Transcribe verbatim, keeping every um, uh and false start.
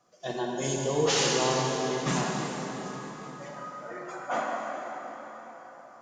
and I made those around me happy.